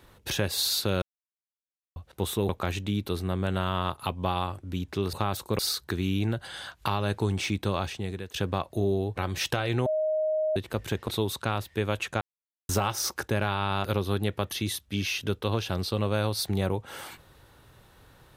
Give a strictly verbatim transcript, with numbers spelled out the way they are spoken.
přes poslouchal každý, to znamená ABBA, Beatles, skoro z Queen, ale končí to až někde třeba u Rammsteinu. Teďka překocouská zpěvačka Zas, která rozhodně patří spíš do toho šansonového směru.